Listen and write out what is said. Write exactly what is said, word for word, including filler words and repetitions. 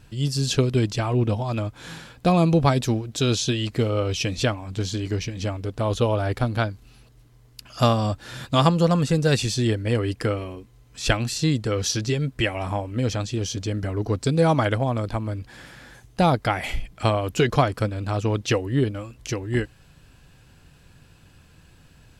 一支车队加入的话呢，当然不排除这是一个选项啊，这是一个选项的，到时候来看看。呃，然后他们说他们现在其实也没有一个详细的时间表啦齁，没有详细的时间表。如果真的要买的话呢，他们大概呃最快可能他说九月呢，九月。